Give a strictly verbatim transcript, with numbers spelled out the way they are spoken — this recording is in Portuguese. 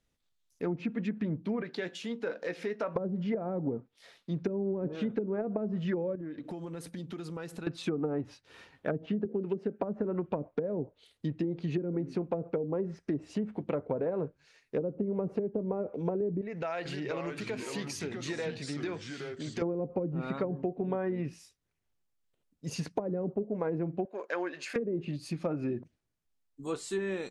é um tipo de pintura que a tinta é feita à base de água. Então, a é. tinta não é à base de óleo, como nas pinturas mais tradicionais. A tinta, quando você passa ela no papel, e tem que geralmente ser um papel mais específico para aquarela, ela tem uma certa maleabilidade, Verdade, ela não fica fixa não fica direto, fixa, entendeu? Direto. Então, ela pode ah, ficar um pouco mais... e se espalhar um pouco mais. É um pouco é diferente de se fazer. Você,